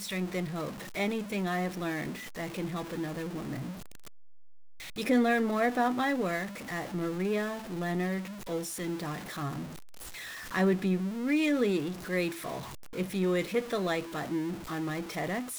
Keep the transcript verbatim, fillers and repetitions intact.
strength, and hope. Anything I have learned that can help another woman. You can learn more about my work at maria leonard olson dot com. I would be really grateful if you would hit the like button on my TEDx